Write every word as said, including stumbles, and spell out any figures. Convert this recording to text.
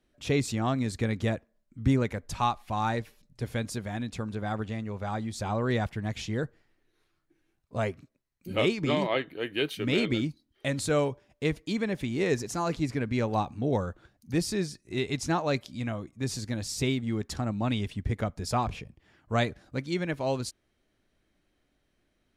Chase Young is going to get be like a top five defensive end in terms of average annual value salary after next year? Like maybe, no, I, I get you, maybe. And so if, even if he is, it's not like he's going to be a lot more. This is, it's not like, you know, this is going to save you a ton of money if you pick up this option, right? Like even if all of a